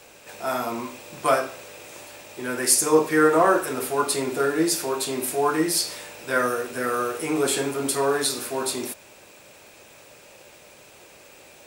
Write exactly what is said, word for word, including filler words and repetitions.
Um, but, you know, they still appear in art in the fourteen thirties, fourteen forties. There are, there are English inventories of the fourteen